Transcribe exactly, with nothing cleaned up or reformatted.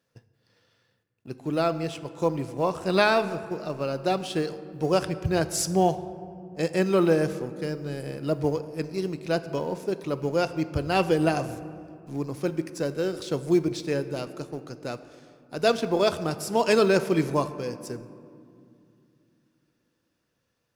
לכולם יש מקום לברוח אליו, אבל אדם שבורח מפני עצמו, אין לו לאיפה, כן? לבור... אין עיר מקלט באופק, לבורח מפניו אליו, והוא נופל בקצה הדרך, שבוי בין שתי ידיו, ככה הוא כתב. אדם שבורח מעצמו, אין לו לאיפה לברוח בעצם.